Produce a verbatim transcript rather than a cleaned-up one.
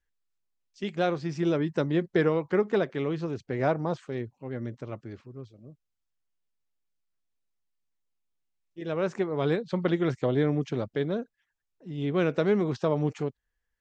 Sí, claro, sí, sí la vi también, pero creo que la que lo hizo despegar más fue obviamente Rápido y Furioso, ¿no? Y la verdad es que vale- son películas que valieron mucho la pena. Y bueno, también me gustaba mucho